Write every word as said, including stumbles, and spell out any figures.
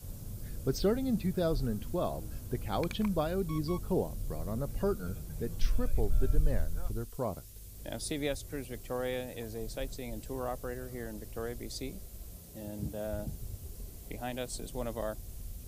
But starting in two thousand twelve, the Cowichan Biodiesel Co-op brought on a partner that tripled the demand for their product. Now, C V S Cruise Victoria is a sightseeing and tour operator here in Victoria, B C, and uh, behind us is one of our